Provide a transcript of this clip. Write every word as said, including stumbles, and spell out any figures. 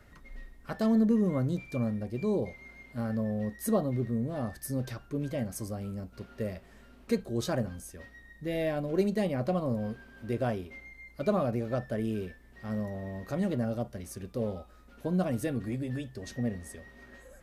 頭の部分はニットなんだけど、あのつばの部分は普通のキャップみたいな素材になっとって結構おしゃれなんですよ。で、あの俺みたいに頭のでかい頭がでかかったり、あの髪の毛長かったりするとこの中に全部グイグイグイって押し込めるんですよ。